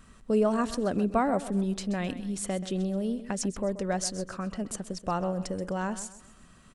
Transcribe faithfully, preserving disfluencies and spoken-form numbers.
Well, you'll have to let me borrow from you tonight, he said genially as he poured the rest of the contents of his bottle into the glass.